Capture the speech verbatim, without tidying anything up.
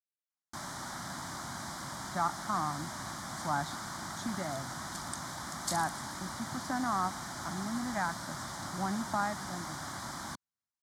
dot com slash today. That's fifty percent off, unlimited access, twenty-five hundred.